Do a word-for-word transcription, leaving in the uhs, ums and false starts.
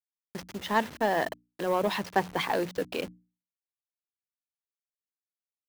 بس مش عارفة لو أروح أتفسّح أوي في تركيا.